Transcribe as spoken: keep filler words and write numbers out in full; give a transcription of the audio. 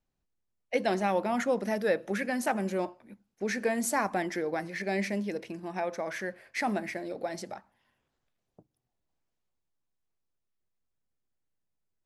哎，等一下，我刚刚说的不太对，不是跟下半肢有，不是跟下半肢有关系，是跟身体的平衡，还有主要是上半身有关系吧？